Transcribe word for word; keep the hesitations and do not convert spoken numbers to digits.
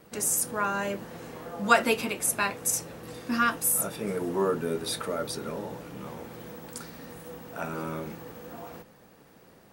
Describe what they could expect, perhaps? I think the word uh, describes it all. You know. Um,